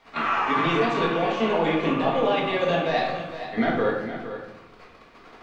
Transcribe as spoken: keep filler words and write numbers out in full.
You can either answer the question or you can double idea them back. Remember, remember.